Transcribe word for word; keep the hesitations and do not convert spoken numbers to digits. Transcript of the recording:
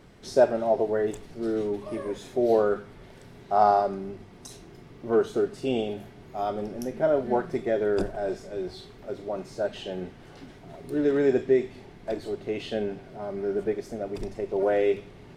seven all the way through Hebrews four, um, verse thirteen, um, and, and they kind of work together as as as one section. Uh, really, really, the big exhortation, um, the, the biggest thing that we can take away